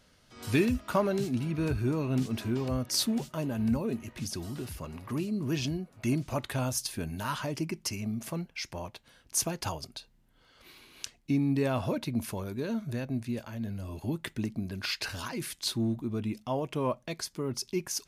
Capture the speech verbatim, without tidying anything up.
Willkommen, liebe Hörerinnen und Hörer, zu einer neuen Episode von Green Vision, dem Podcast für nachhaltige Themen von Sport zweitausend. In der heutigen Folge werden wir einen rückblickenden Streifzug über die Outdoor Experts X